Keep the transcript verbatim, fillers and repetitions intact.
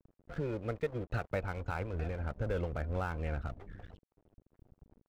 คือมันก็อยู่ถัดไปทางซ้ายมือเนี่ยนะครับถ้าเดินลงไปข้างล่างเนี่ยนะครับ